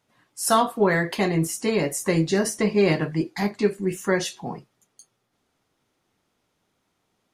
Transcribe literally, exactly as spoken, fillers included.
Software can instead stay just ahead of the active refresh point.